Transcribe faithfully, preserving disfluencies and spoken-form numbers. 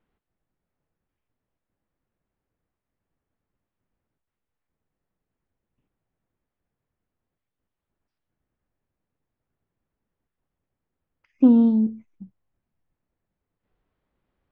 Sim,